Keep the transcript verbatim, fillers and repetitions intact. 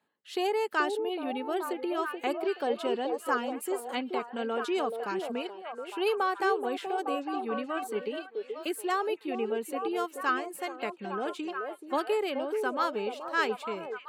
Sher-e Kashmir university of agricultural sciences and technology of Kashmir, Shri માતા Vaishno Devi university, Islamic university of science and technology વગેરેનો સમાવેશ થાય છે.